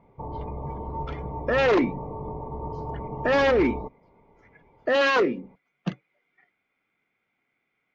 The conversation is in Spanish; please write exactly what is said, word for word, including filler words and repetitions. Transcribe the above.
¡Ey! ¡Ey! ¡Ey!